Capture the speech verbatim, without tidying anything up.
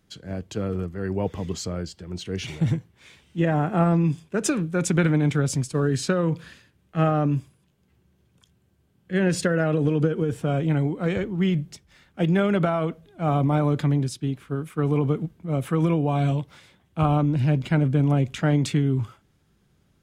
at uh, the very well-publicized demonstration. yeah, um, that's a that's a bit of an interesting story. So um, I'm going to start out a little bit with, uh, you know, I, we'd, I'd known about uh, Milo coming to speak for, for a little bit, uh, for a little while, um, had kind of been like trying to